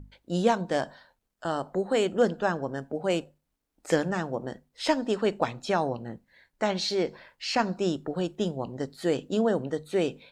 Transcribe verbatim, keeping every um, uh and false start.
一样的呃，不会论断我们，不会责难我们，上帝会管教我们，但是上帝不会定我们的罪，因为我们的罪